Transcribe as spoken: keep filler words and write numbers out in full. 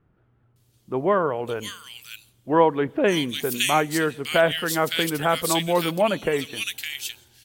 the world and worldly things. And my years of pastoring, I've seen it happen on more than one occasion.